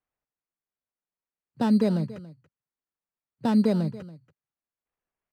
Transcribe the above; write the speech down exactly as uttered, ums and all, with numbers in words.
Pandemic. Pandemic.